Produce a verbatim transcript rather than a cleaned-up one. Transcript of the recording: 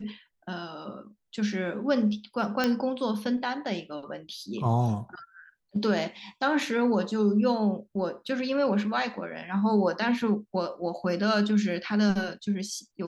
呃，就是问题关关于工作分担的一个问题。哦，对，当时我就用我就是因为我是外国人，然后我但是我我回的就是他的就是有